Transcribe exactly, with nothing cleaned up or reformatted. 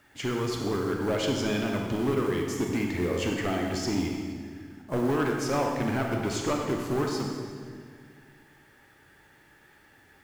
Cheerless word rushes in and obliterates the details you're trying to see. A word itself can have the destructive force of